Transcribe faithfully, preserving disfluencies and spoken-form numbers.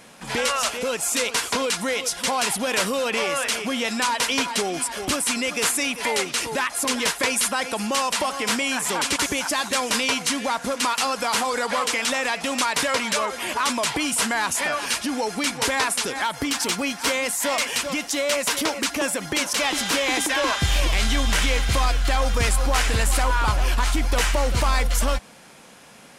Bitch, hood sick, hood rich, heart is where the hood is. We are not equals, pussy nigga seafood. Dots on your face like a motherfucking measles. Bitch, I don't need you, I put my other hoe to work and let her do my dirty work. I'm a beast master, you a weak bastard. I beat your weak ass up, get your ass killed because a bitch got you gassed up. And you get fucked over and sparkling soap out. I keep the four five tucked